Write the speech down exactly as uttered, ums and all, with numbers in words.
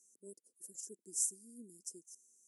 What if I should be seen at it?